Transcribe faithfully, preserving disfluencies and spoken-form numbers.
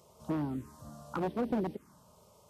Um, I was looking at